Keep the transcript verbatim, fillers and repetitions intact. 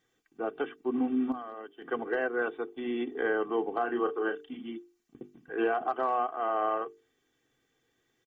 د تش په نوم چې کوم غیر ریاستي لوبغاړي ورته ویل کېږي یا هغه